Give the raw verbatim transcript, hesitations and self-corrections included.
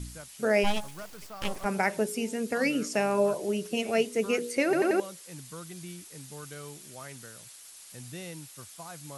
break and come back with season three. So we can't wait to get to it. In Burgundy and Bordeaux wine barrels. And then for five months.